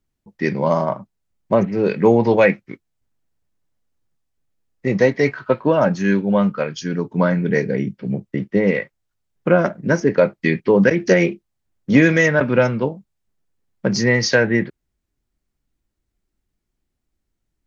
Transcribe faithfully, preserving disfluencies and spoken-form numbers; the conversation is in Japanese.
っていうのは、まず、ロードバイク。で、大体価格はじゅうごまんからじゅうろくまん円ぐらいがいいと思っていて、これはなぜかっていうと、大体有名なブランド、まあ自転車で